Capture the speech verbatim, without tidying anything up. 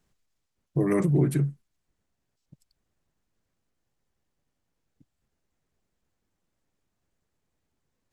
Por orgullo.